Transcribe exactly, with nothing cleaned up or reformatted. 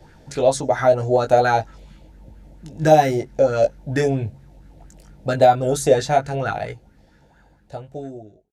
ที่อัลเลาะห์ซุบฮานะฮูวะตะอาลาได้เอ่อดึงบรรดามนุษยชาติทั้งหลายทั้งผู้